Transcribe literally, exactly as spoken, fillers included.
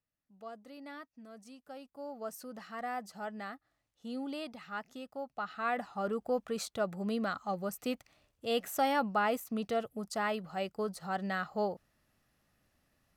बद्रीनाथ नजिकैको वसुधारा झरना हिउँले ढाकिएको पाहाडहरूको पृष्ठभूमिमा अवस्थित एक सय बाइस मिटर उचाइ भएको झरना हो।